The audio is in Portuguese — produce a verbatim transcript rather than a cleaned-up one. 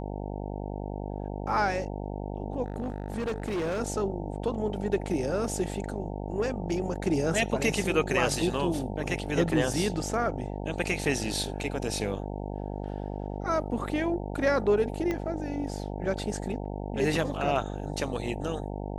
Ah, é. O Goku vira criança, o... todo mundo vira criança e fica. Não é bem uma criança. Mas por que que virou um criança de novo? Pra que que virou reduzido, criança? Sabe? Mas pra que que fez isso? O que aconteceu? Ah, porque o criador ele queria fazer isso. Já tinha escrito. Mas ele já. Ah, não tinha morrido, não?